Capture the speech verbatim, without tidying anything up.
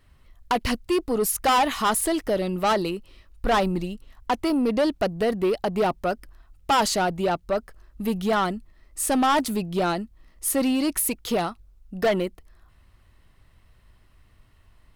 ਅਠੱਤੀ ਪੁਰਸਕਾਰ ਹਾਸਲ ਕਰਨ ਵਾਲੇ ਪ੍ਰਾਇਮਰੀ ਅਤੇ ਮਿਡਲ ਪੱਧਰ ਦੇ ਅਧਿਆਪਕ, ਭਾਸ਼ਾ ਅਧਿਆਪਕ, ਵਿਗਿਆਨ, ਸਮਾਜ ਵਿਗਿਆਨ, ਸਰੀਰਕ ਸਿੱਖਿਆ, ਗਣਿਤ